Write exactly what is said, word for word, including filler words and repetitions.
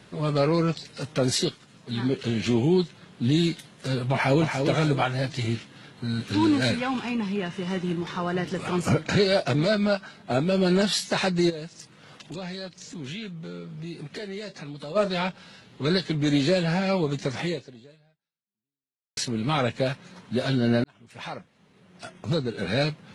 وضرورة التنسيق الجهود لمحاولة التغلب على هذه. تونس اليوم أين هي في هذه المحاولات للتنسيق؟ هي أمام أمام نفس التحديات، وهي تجيب بإمكانياتها المتواضعة ولكن برجالها وبتضحية رجالها. اسم المعركة لأننا نحن في حرب ضد الإرهاب.